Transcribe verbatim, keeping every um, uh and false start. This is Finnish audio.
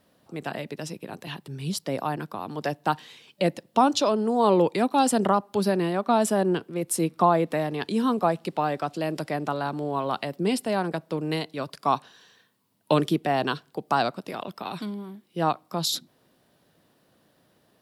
mitä ei pitäisi ikinä tehdä, että mistä ei ainakaan, mutta että et Pancho on nuollut jokaisen rappusen ja jokaisen vitsi kaiteen ja ihan kaikki paikat lentokentällä ja muualla, että meistä ei ainakaan tule ne, jotka on kipeänä, kun päiväkoti alkaa. Mm-hmm. Ja kas